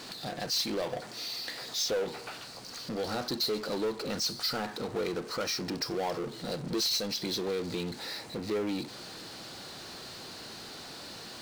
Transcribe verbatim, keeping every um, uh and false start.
uh, at sea level. So we'll have to take a look and subtract away the pressure due to water. Uh, this essentially is a way of being very